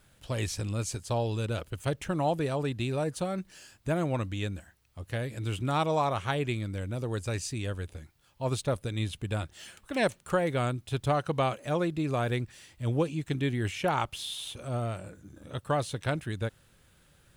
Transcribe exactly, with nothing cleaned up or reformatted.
place unless it's all lit up. If I turn all the L E D lights on, then I want to be in there, okay? And there's not a lot of hiding in there. In other words, I see everything, all the stuff that needs to be done. We're going to have Craig on to talk about L E D lighting and what you can do to your shops uh, across the country that